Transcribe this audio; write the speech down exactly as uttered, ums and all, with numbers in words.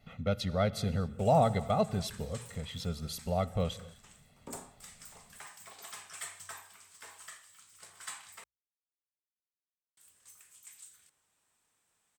Betsy writes in her blog about this book. She says this blog post,